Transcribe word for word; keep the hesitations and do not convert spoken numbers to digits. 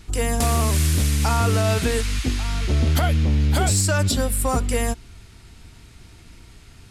fucking hoe. I love it. Hey, hey. You're such a fucking